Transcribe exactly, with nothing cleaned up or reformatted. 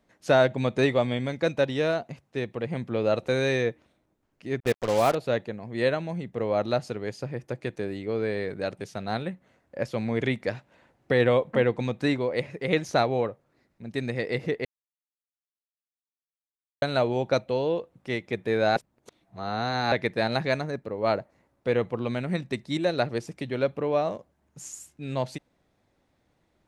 O sea, como te digo, a mí me encantaría, este, por ejemplo, darte de, que- de probar, o sea, que nos viéramos y probar las cervezas estas que te digo de, de artesanales. Eh, son muy ricas. Pero, pero como te digo, es, es el sabor, ¿me entiendes? Es, es- es en la boca todo que, que te da, ah, que te dan las ganas de probar. Pero por lo menos el tequila, las veces que yo lo he probado, s- no